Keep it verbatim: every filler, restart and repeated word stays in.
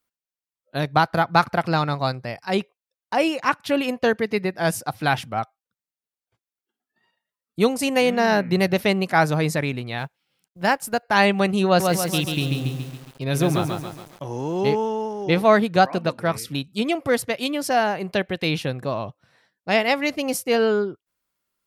like backtrack, backtrack lang ng konti. I, I actually interpreted it as a flashback. Yung scene na yun na dinedefend ni Kazuha yung sarili niya, that's the time when he was, was escaping Inazuma. Inazuma. Oh. Before he got Probably. to the Crux Fleet. Yun yung perspe- yun yung sa interpretation ko. Oh. Ngayon, everything is still